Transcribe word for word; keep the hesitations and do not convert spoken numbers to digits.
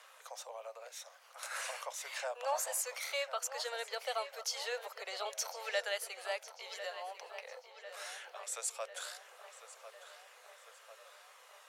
Quand ça aura l'adresse, c'est encore secret apparemment. Non, c'est secret parce que j'aimerais bien faire un petit jeu pour que les gens trouvent l'adresse exacte, évidemment. Donc, euh... Alors ça sera très...